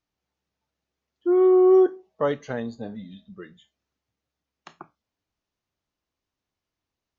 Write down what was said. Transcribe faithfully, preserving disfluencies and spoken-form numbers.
Toot! Freight trains never use the bridge.